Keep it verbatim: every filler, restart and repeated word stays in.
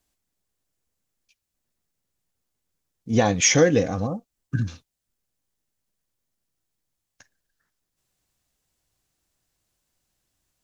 Yani şöyle ama